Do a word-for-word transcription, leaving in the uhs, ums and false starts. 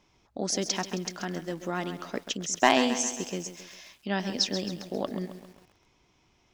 Also tap into kind of the writing coaching space, because, you know, I think it's really important